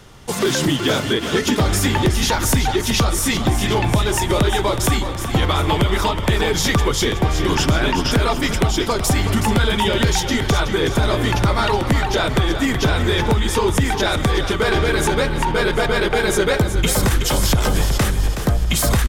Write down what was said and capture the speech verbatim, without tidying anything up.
گفتش میگرده یکی تاکسی، یکی شخصی، یکی شاسی، یکی دنبال سیگارای باکسی. یه برنامه میخواد انرژیک باشه، دشمن ترافیک باشه. تاکسی تو تونل نیایش گیر کرده، ترافیک همه رو پیر کرده، دیر کرده، پلیسو زیر کرده که بره برسه بره بره بره برسه بره. ایستگاه چهارشنبه، ایستگاه